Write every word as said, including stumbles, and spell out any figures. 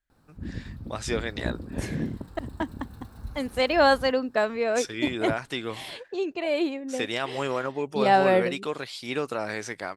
Ha sido genial. ¿En serio va a ser un cambio hoy? Sí, drástico. Increíble. Sería muy bueno porque Y podés a volver y ver, corregir otra vez ese cambio.